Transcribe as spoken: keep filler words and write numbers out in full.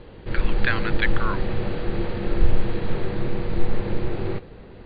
I look down at the girl.